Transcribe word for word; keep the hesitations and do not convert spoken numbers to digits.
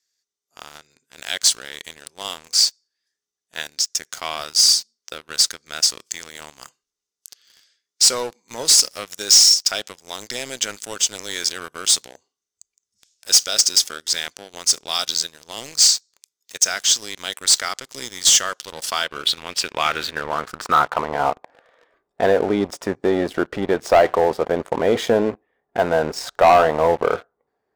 on an X-ray in your lungs and to cause the risk of mesothelioma. So most of this type of lung damage, unfortunately, is irreversible. Asbestos, for example, once it lodges in your lungs, it's actually microscopically these sharp little fibers, and once it lodges in your lungs, it's not coming out. And it leads to these repeated cycles of inflammation and then scarring over.